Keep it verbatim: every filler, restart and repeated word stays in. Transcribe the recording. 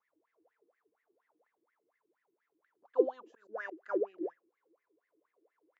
Кто лучше знает Камиля?